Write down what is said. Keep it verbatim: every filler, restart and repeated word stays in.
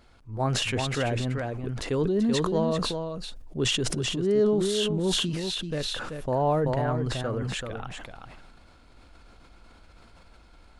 monstrous, monstrous dragon, dragon with Tilda in his claws, claws was just was a just little, little smoky, smoky speck, speck far, far down the southern sky. sky.